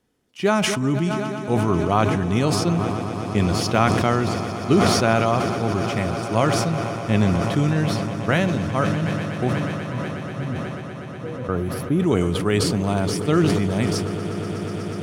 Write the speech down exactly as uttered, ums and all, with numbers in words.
Josh Ruby over Roger Nielsen. In the stock cars, Luke Sadoff over Chance Larson. And in the tuners, Brandon Hartman over... Prairie Speedway was racing last Thursday night.